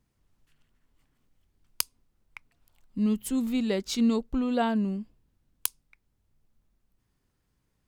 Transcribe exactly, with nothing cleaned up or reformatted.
Ŋutsuvi le tsinokplu la nu.